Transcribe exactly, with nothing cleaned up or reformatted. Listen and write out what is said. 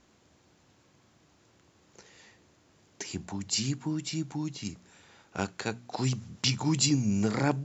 ты буди буди буди а какой бигуди на работу